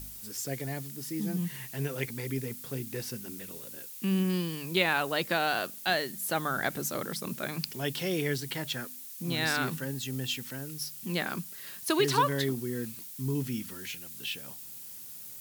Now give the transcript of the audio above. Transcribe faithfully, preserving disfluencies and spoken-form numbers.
the second half of the season, mm-hmm. and that like maybe they played this in the middle of it. Mm, yeah, like a a summer episode or something. Like, hey, here's a catch up. You yeah, see your friends, you miss your friends. Yeah, so we here's talked a very weird movie version of the show.